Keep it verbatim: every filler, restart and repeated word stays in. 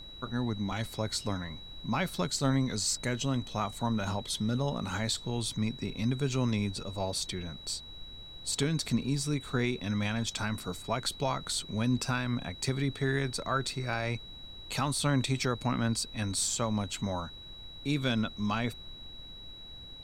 Partner with MyFlex Learning. MyFlex Learning is a scheduling platform that helps middle and high schools meet the individual needs of all students. Students can easily create and manage time for flex blocks, win time, activity periods, R T I, counselor and teacher appointments, and so much more. Even my